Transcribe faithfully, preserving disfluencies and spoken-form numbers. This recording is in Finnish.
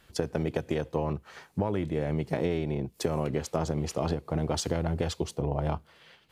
Se, että mikä tieto on validia ja mikä ei, niin se on oikeastaan se, mistä asiakkaiden kanssa käydään keskustelua. Ja